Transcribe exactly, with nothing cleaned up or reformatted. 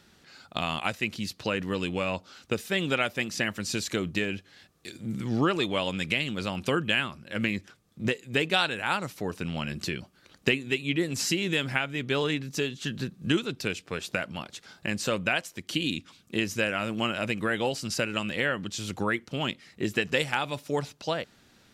Uh, I think he's played really well. The thing that I think San Francisco did really well in the game was on third down. I mean, they, they got it out of fourth and one and two. They, they you didn't see them have the ability to, to, to do the tush push that much, and so that's the key. Is that I want I think Greg Olsen said it on the air, which is a great point. Is that they have a fourth play.